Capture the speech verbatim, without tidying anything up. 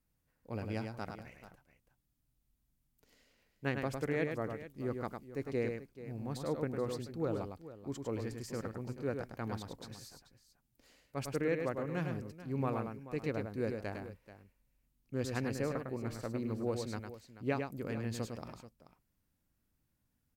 olevia tarpeita. Näin pastori Edward, joka tekee muun muassa Open Doorsin tuella uskollisesti seurakuntatyötä Damaskoksessa. Pastori Edward on nähnyt Jumalan tekevän työtään myös hänen seurakunnassa viime vuosina ja jo ennen sotaa.